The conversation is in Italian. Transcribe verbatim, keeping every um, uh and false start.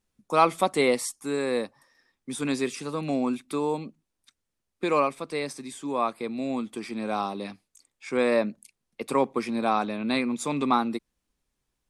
Con l'alfa test eh, mi sono esercitato molto, però l'alfa test di suo ha che è molto generale, cioè è troppo generale, non è- non sono domande